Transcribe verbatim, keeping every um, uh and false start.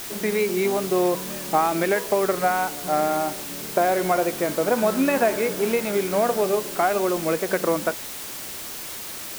ಈ ಒಂದು ಮಿಲೆಟ್ ಪೌಡರ್ನ ತಯಾರಿ ಮಾಡೋದಕ್ಕೆ ಅಂತಂದರೆ ಮೊದಲನೇದಾಗಿ ಇಲ್ಲಿ ನೀವು ಇಲ್ಲಿ ನೋಡ್ಬೋದು ಕಾಳುಗಳು ಮೊಳಕೆ ಕಟ್ಟಿರುವಂಥ